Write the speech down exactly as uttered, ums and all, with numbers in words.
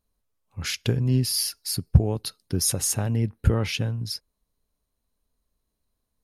Oshtunis support the Sassanid Persians.